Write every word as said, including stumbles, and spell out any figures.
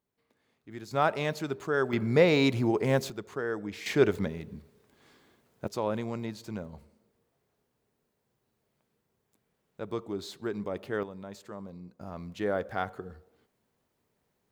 If he does not answer the prayer we made, he will answer the prayer we should have made. That's all anyone needs to know. That book was written by Carolyn Nystrom and um, J I Packer.